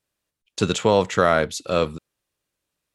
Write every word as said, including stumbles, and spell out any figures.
to the twelve tribes of